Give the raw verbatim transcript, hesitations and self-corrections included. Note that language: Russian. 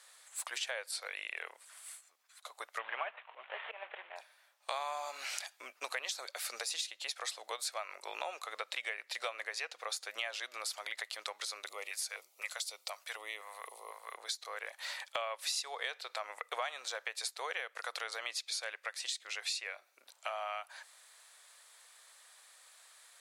включаются и в какую-то проблематику. Какие, например? Ну, конечно, фантастический кейс прошлого года с Иваном Голуновым, когда три, три главные газеты просто неожиданно смогли каким-то образом договориться. Мне кажется, это там впервые в, в, в истории. Все это, там, Иванин же опять история, про которую, заметьте, писали практически уже все.